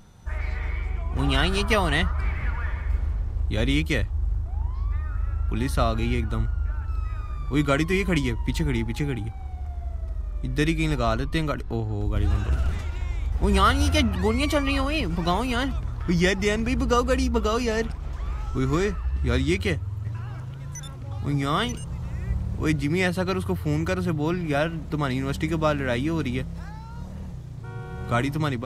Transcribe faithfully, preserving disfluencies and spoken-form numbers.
वो यहाँ ये क्या होना है यार? ये क्या है? पुलिस आ गई है एकदम। वही गाड़ी तो ये खड़ी है, पीछे खड़ी है, पीछे खड़ी है। इधर ही कहीं लगा लेते हैं गाड़ी। ओहो गाड़ी बंद हो। वो यहाँ ये क्या गोलियाँ चल रही हैं? वही भगाओ यार। यार ध्यान भाई भगाओ गाड़ी, भगाओ यार। वही होए यार ये क्या? वो यहाँ वही जिमी ऐसा कर, उसको फ़ोन कर, उसे बोल यार तुम्हारी यूनिवर्सिटी के बाहर लड़ाई हो रही है, गाड़ी तुम्हारी